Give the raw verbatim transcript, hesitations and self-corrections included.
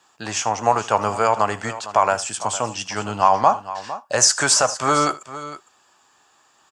les changements, le turnover dans les buts par la suspension de Gigio Donnarumma. Est-ce que ça peut